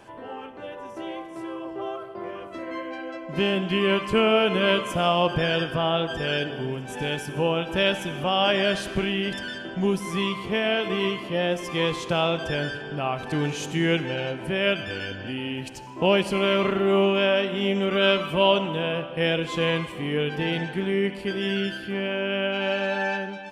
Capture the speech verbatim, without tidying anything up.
Wenn dir töne Zauber walten, uns des Wortes Weihe spricht, muss sich Herrliches gestalten, Nacht und Stürme werden Licht. Äußere Ruhe, innere Wonne herrschen für den Glücklichen.